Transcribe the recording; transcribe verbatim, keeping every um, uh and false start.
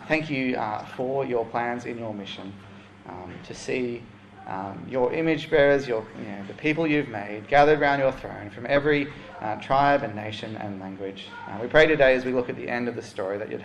Thank you uh, for your plans in your mission um, to see um, your image bearers, your, you know, the people you've made, gathered around your throne from every uh, tribe and nation and language. Uh, we pray today as we look at the end of the story that you'd